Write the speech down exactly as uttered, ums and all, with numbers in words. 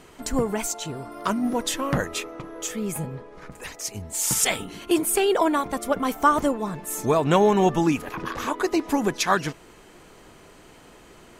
To arrest you. On what charge? Treason. That's insane. Insane or not, that's what my father wants. Well, no one will believe it. How could they prove a charge of...